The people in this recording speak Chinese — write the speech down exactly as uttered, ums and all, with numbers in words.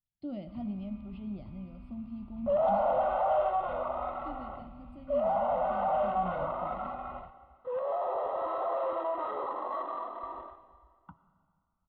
对，他里面不是演那个疯批公主？对对对，他最近演的好像也是个男主。